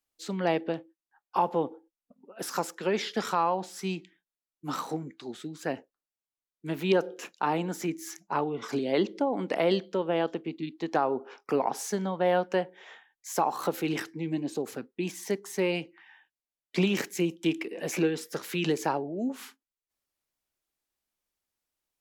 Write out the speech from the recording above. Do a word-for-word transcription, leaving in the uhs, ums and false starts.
zum Leben. Aber es kann das grösste Chaos sein, man kommt daraus raus. Man wird einerseits auch ein bisschen älter und älter werden bedeutet auch gelassener werden, Sachen vielleicht nicht mehr so verbissen sehen. Gleichzeitig es löst sich vieles auch auf.